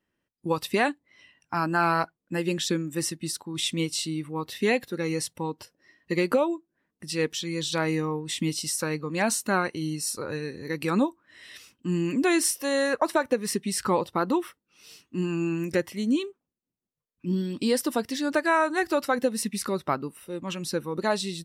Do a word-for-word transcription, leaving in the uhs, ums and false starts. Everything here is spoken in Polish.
Łotwie, a na największym wysypisku śmieci w Łotwie, które jest pod Rygą, gdzie przyjeżdżają śmieci z całego miasta i z y, regionu. To jest y, otwarte wysypisko odpadów y, Getlini. I jest to faktycznie no, taka, jak to otwarte wysypisko odpadów. Możemy sobie wyobrazić